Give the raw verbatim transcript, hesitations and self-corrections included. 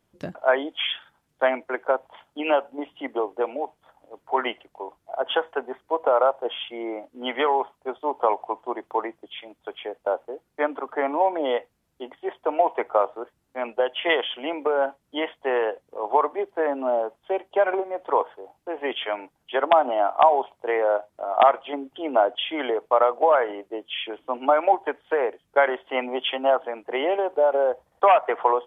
Aici s-a implicat inadmisibil de mult politicul. Această dispută arată și nivelul scăzut al culturii politice în societate, pentru că în lume există multe cazuri când aceeași limbă este vorbită în țări chiar limitrofe. Să zicem, Germania, Austria, Argentina, Chile, Paraguay. Deci sunt mai multe țări care se învecinează între ele, dar toate folosesc